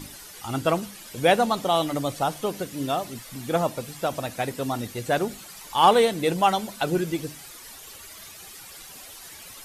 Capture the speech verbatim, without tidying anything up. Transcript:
అనంతరం వేదమంత్రాల నడుమ శాస్త్రోక్తంగా విగ్రహ ప్రతిష్టాపన కార్యక్రమాన్ని చేశారు. ఆలయ నిర్మాణం అభివృద్ధికి